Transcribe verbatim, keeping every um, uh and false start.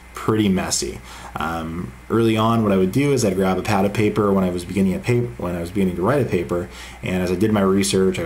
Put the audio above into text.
pretty messy. Um, early on, what I would do is I'd grab a pad of paper when I was beginning a paper when I was beginning to write a paper, and as I did my research, I